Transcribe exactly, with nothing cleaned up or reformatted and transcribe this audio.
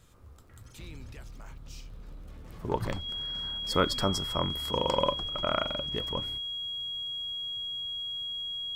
For walking. So it's tons of fun for uh, the other one.